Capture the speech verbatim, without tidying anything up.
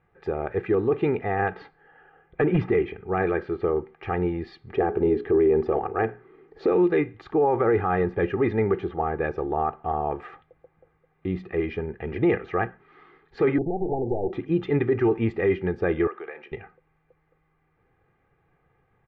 Uh, if you're looking at an East Asian, right, like so, so Chinese, Japanese, Korean, so on, right? So they score very high in spatial reasoning, which is why there's a lot of East Asian engineers, right? So you never want to go to each individual East Asian and say, you're a good engineer.